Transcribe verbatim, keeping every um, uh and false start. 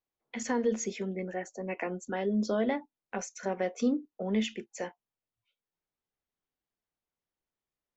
Es handelt sich um den Rest einer Ganzmeilensäule aus Travertin ohne Spitze.